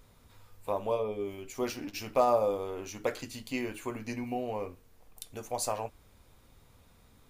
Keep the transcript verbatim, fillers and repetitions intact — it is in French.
Enfin, moi, euh, tu vois, je, je vais pas, euh, je vais pas critiquer, tu vois, le dénouement euh, de France-Argentine.